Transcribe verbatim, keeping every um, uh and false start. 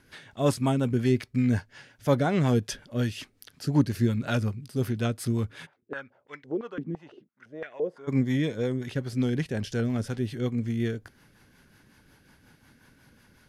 aus meiner bewegten Vergangenheit euch zugute führen. Also, so viel dazu. Ähm, und wundert euch nicht, ich sehe aus irgendwie, äh, ich habe jetzt eine neue Lichteinstellung, als hatte ich irgendwie